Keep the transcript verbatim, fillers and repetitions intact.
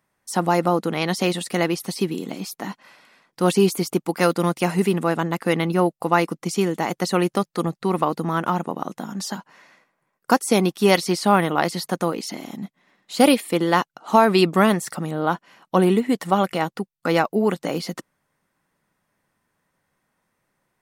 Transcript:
vaivautuneina seisoskelevista siviileistä. Tuo siististi pukeutunut ja hyvinvoivan näköinen joukko vaikutti siltä, että se oli tottunut turvautumaan arvovaltaansa. Katseeni kiersi saarnilaisesta toiseen. Sheriffillä Harvey Branscomilla oli lyhyt valkea tukka ja uurteiset